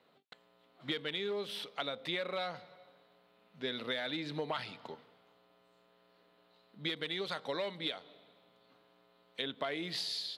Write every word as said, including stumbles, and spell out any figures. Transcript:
Bienvenidos a la tierra del realismo mágico. Bienvenidos a Colombia, el país